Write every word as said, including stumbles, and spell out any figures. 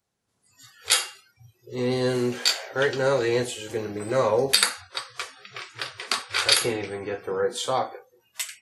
And right now the answer is going to be no. I can't even get the right socket.